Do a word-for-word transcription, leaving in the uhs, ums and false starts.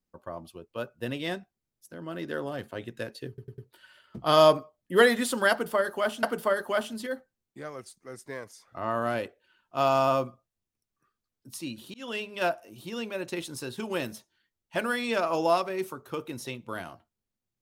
problems with. But then again, it's their money, their life. I get that too. Um, you ready to do some rapid fire questions? Rapid fire questions here? Yeah, let's let's dance. All right. Um, let's see. Healing uh, Healing Meditation says, who wins? Henry uh, Olave for Cook and Saint Brown.